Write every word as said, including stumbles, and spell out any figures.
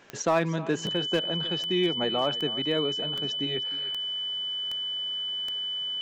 assignment is gister ingestuur, my laaste video is ingestuur.